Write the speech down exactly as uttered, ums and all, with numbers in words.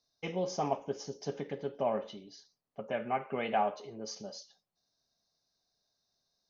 Label some of the certificate authorities, but they're not grayed out in this list.